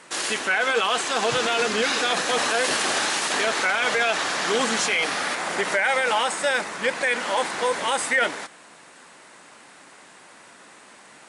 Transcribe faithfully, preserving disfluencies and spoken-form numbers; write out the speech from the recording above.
Die Feuerwehr Lausser hat einen Alarmierungsauftrag der Feuerwehr Losenschein. Die Feuerwehr Lausser wird den Auftrag ausführen.